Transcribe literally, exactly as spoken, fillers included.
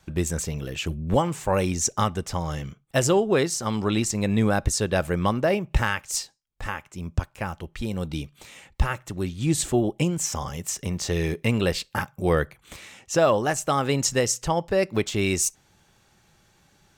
Business English, one phrase at a time. As always, I'm releasing a new episode every Monday, packed, packed, impaccato, pieno di, packed with useful insights into English at work. So let's dive into this topic, which is